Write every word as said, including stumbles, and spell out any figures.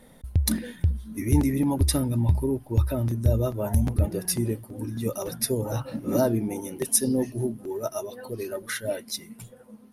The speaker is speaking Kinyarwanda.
Ibindi birimo gutanga amakuru ku bakandida bavanyemo kandidatire ku buryo abatora babimenye ndetse no guhugura abakorerabushake